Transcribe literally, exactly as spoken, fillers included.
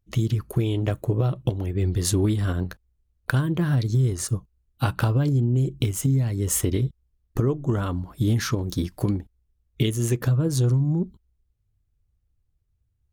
tirikwenda kuba omwebembezi w'ihanga, kandi ahari ezo akaba aine ezi yayesere porogaramu y'enshonga ikumi. Ezi zikaba zirimu